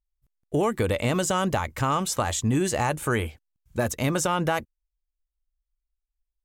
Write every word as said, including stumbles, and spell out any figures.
Or go to amazon.com slash news ad free. That's amazon dot com.